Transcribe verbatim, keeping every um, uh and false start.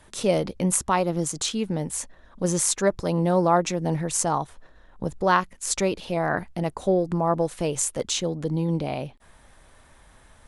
Kid, in spite of his achievements, was a stripling no larger than herself, with black, straight hair and a cold marble face that chilled the noonday.